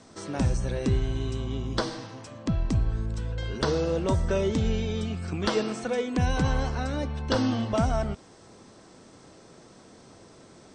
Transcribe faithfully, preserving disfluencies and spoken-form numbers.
ស្នេហ៍ស្រីលើលោកីគ្មានស្រីណាអាចផ្ទឹមបាន